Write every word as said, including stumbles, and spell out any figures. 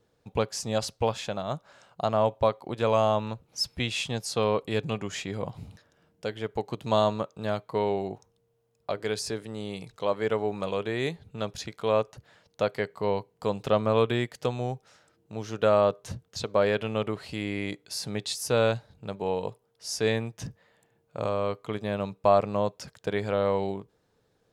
komplexní a splašená a naopak udělám spíš něco jednoduššího. Takže pokud mám nějakou agresivní klavírovou melodii například, tak jako kontramelodii k tomu můžu dát třeba jednoduchý smyčce nebo synth, klidně jenom pár not, který hrajou